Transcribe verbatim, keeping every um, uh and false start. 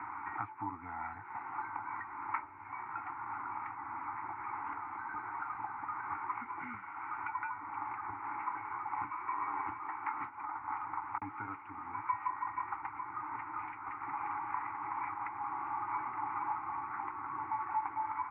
a spurgare. Temperatura.